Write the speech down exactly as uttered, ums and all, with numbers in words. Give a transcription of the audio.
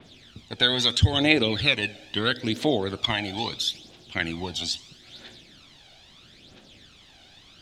that there was a tornado headed directly for the Piney Woods. Piney Woods was